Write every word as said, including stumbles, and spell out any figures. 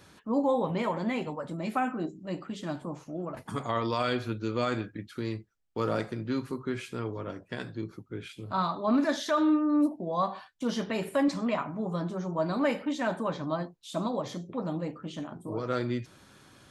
如果我没有了那个，我就没法为为 Krishna 做服务了。Our lives are divided between what I can do for Krishna, what I can't do for Krishna. 啊，我们的生活就是被分成两部分，就是我能为 Krishna 做什么，什么我是不能为 Krishna 做。What I need